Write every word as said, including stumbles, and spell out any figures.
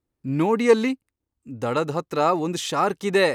ನೋಡ್ಯಲ್ಲಿ! ದಡದ್ ಹತ್ರ ಒಂದ್ ಶಾರ್ಕ್ ಇದೆ!